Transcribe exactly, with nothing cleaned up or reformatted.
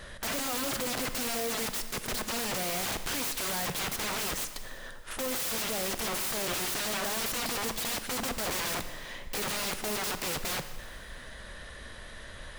Having only been prepared with the Monday, a priest arrived at the west. Forceful days or service and arousing to the chief of the brotherhood, giving a formal paper.